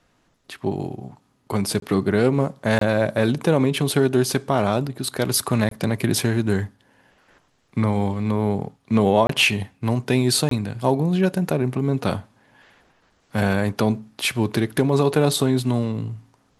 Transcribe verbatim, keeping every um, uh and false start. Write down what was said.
Tipo, quando você programa, é, é literalmente um servidor separado que os caras se conectam naquele servidor. No, no, no Watch não tem isso ainda. Alguns já tentaram implementar. É, então, tipo, teria que ter umas alterações num,